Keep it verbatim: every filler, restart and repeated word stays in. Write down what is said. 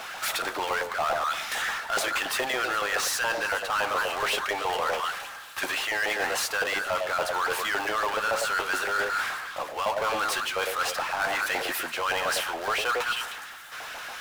to the glory of God. As we continue and really ascend in our time of worshiping the Lord through the hearing and the study of God's Word. If you're newer with us or a visitor, uh, welcome. It's a joy for us to have you. Thank you for joining us for worship.